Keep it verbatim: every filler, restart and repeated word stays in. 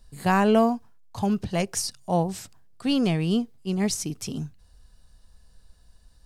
Gallo complex of greenery in our city.